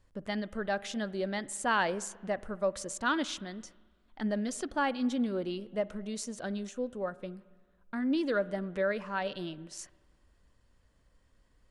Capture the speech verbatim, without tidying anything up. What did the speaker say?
But then the production of the immense size that provokes astonishment and the misapplied ingenuity that produces unusual dwarfing are neither of them very high aims.